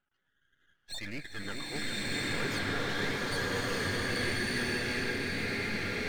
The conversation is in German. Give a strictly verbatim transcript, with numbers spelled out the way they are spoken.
Sie liegt in der Gruft des Wolfsburger Sees.